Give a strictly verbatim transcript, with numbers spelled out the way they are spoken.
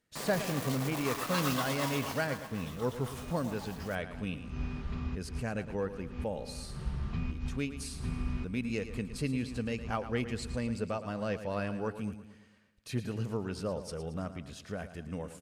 Session from the media claiming I am a drag queen or performed as a drag queen is categorically false. He tweets, the media continues to make outrageous claims about my life while I am working to deliver results. I will not be distracted nor